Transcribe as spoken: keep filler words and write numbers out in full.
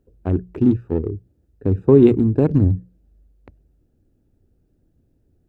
al klifoj, kaj foje interne.